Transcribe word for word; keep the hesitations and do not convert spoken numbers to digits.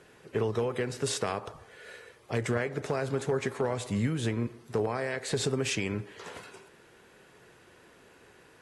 It'll go against the stop. I drag the plasma torch across using the y-axis of the machine.